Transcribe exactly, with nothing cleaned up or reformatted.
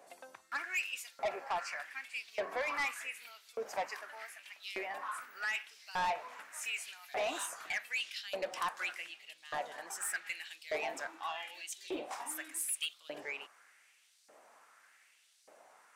Hungary is agriculture country. We have very nice seasonal fruits, vegetables, and Hungarians like to buy seasonal things. Every kind of paprika you could imagine, and this is something the Hungarians are always cooking. It's like a staple ingredient.